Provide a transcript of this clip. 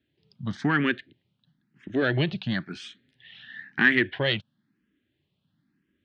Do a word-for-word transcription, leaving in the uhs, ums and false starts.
before I went before I went to campus, I had prayed